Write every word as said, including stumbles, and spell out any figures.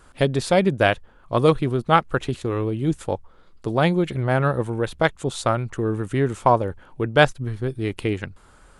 had decided that, although he was not particularly youthful, the language and manner of a respectful son to a revered father would best befit the occasion.